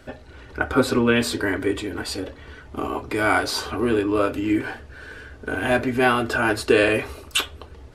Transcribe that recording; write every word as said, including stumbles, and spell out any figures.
And I posted a little Instagram video and I said, oh guys, I really love you. Uh, happy Valentine's Day.